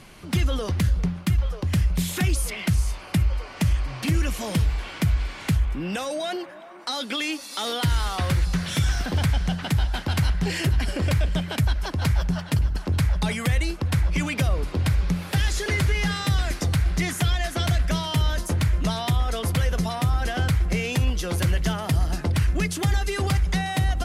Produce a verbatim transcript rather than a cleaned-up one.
Give a look. Faces. Beautiful. No one ugly allowed. Are you ready? Here we go. Fashion is the art. Designers are the gods. Models play the part of angels in the dark. Which one of you would